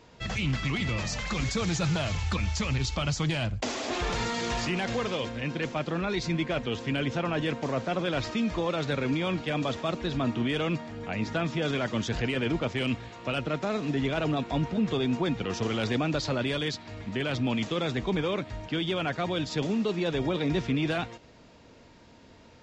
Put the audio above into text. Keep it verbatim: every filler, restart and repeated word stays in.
Incluidos, Colchones Aznar, colchones para soñar. Sin acuerdo entre patronal y sindicatos, finalizaron ayer por la tarde las cinco horas de reunión que ambas partes mantuvieron a instancias de la Consejería de Educación para tratar de llegar a, una, a un punto de encuentro sobre las demandas salariales de las monitoras de comedor que hoy llevan a cabo el segundo día de huelga indefinida